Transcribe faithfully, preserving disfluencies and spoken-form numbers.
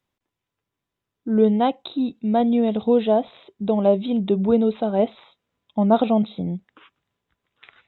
Le naquit Manuel Rojas dans la ville de Buenos Aires, en Argentine.